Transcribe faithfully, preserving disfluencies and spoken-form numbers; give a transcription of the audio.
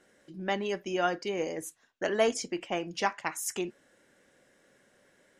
many of the ideas that later became Jackass skins.